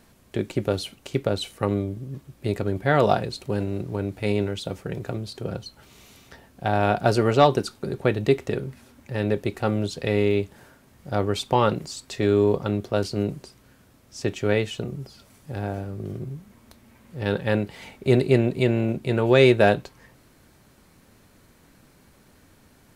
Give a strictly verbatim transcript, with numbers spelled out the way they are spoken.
to keep us keep us from becoming paralyzed when when pain or suffering comes to us. Uh, as a result, it's quite addictive, and it becomes a, a response to unpleasant situations, um, and and in in in in a way that